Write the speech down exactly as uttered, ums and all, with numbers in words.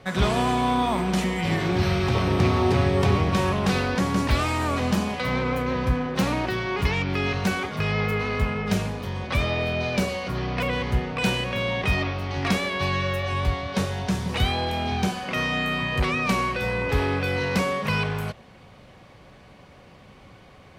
I belong to you.